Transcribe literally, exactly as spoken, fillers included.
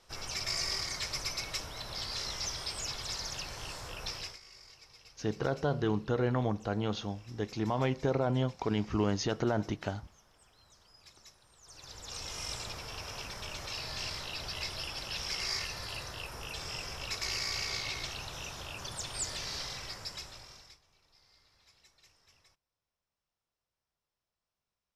Se trata de un terreno montañoso, de clima mediterráneo con influencia atlántica.